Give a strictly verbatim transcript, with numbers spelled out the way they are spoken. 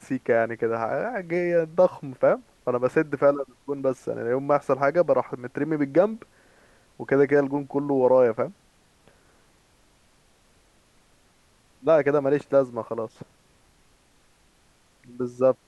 سيكا يعني كده ح- جاي ضخم فاهم. فانا بسد فعلا الجون، بس يعني يوم ما يحصل حاجه بروح مترمي بالجنب، وكده كده الجون كله ورايا فاهم. لا كده ماليش لازمه خلاص. بالظبط.